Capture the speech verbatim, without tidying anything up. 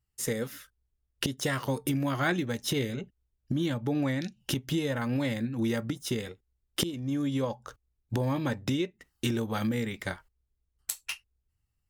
Joseph kicako i mwaka alip acel mia abongwen ki pyera angwen wi abicel ki New York, boma madit i lobo Amerika.